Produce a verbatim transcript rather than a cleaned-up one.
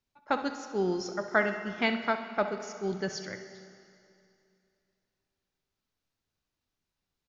Public schools are part of the Hancock Public School District.